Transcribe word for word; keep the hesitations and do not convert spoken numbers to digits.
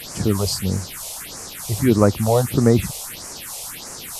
for listening. If you would like more information